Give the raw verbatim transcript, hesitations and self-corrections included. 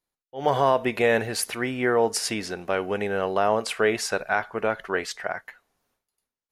Omaha began his three-year-old season by winning an allowance race at Aqueduct Racetrack.